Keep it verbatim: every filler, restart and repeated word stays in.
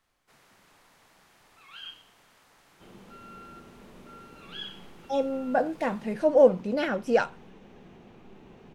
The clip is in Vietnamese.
Em vẫn cảm thấy không ổn tí nào chị ạ.